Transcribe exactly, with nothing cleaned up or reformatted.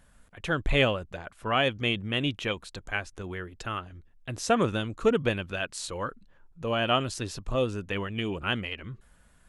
I turn pale at that, for I have made many jokes to pass the weary time, and some of them could have been of that sort, though I had honestly supposed that they were new when I made 'em.